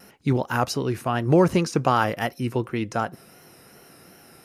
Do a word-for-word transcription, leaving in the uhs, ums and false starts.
You will absolutely find more things to buy at evil greed dot net.